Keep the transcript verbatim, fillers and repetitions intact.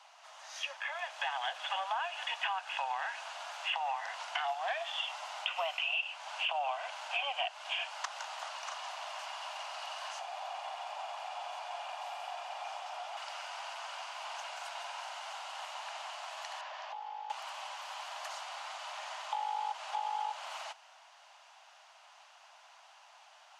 Your current balance will allow you to talk for four hours, twenty-four minutes.